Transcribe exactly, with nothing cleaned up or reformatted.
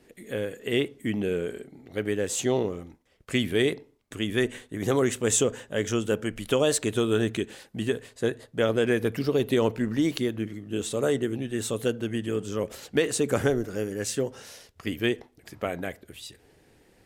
euh, est une euh, révélation euh, privée. Privée, évidemment l'expression a quelque chose d'un peu pittoresque, étant donné que Bernadette a toujours été en public et depuis ce temps-là, il est venu des centaines de millions de gens. Mais c'est quand même une révélation privée, ce n'est pas un acte officiel.